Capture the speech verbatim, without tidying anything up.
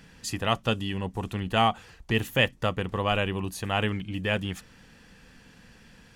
Si tratta di un'opportunità perfetta per provare a rivoluzionare l'idea di inf-